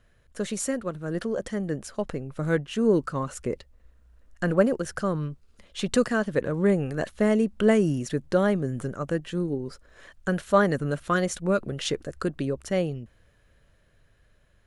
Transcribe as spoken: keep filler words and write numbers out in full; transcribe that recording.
So she sent one of her little attendants hopping for her jewel casket, and when it was come, she took out of it a ring that fairly blazed with diamonds and other jewels, and finer than the finest workmanship that could be obtained.